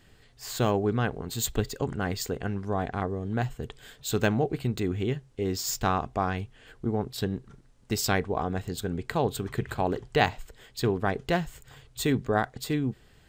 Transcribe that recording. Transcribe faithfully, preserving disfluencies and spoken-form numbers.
So we might want to split it up nicely and write our own method. So then what we can do here is start by, we want to decide what our method is going to be called. So we could call it death. So we'll write death, two, bra two